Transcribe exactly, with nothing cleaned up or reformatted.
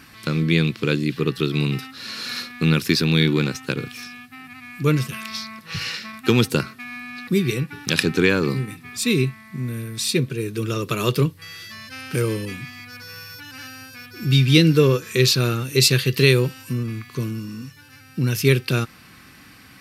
también por allí, por otros mundos. Don Narciso, muy buenas tardes. Buenas tardes. ¿Cómo está? Muy bien. ¿Ajetreado? Muy bien. Sí, eh, siempre de un lado para otro, pero viviendo esa, ese ajetreo mm, con una cierta